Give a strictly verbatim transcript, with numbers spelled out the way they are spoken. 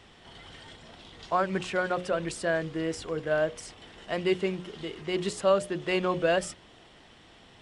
aren't mature enough to understand this or that, and they think they, they just tell us that they know best.